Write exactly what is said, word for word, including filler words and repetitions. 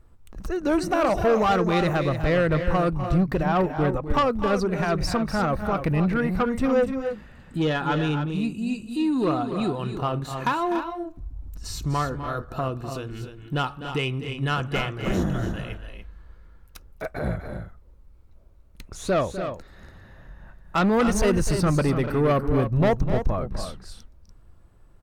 There's not a whole lot of way to have a bear and a pug duke it out where the pug doesn't have some kind of fucking injury come to it. Yeah, I mean, you you you, uh, you own pugs. How smart are pugs and not they not damaged are they? So, I'm going to say this is somebody that grew up with multiple pugs.